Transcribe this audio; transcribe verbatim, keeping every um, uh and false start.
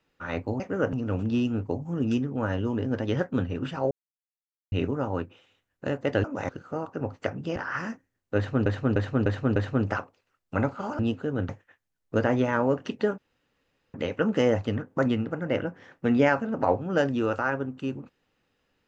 ngoài của rất là động viên của huấn luyện viên nước ngoài luôn để người ta giải thích mình hiểu sâu. Hiểu rồi, cái cái tự bạn có cái một cái cảm giác đã, rồi sao mình rồi sao mình rồi sao mình rồi sao mình rồi sao mình tập mà nó khó như cái mình người ta giao cái kit đó đẹp lắm kìa, nhìn nó ba nhìn nó đẹp lắm, mình giao cái nó bỗng lên vừa tay bên kia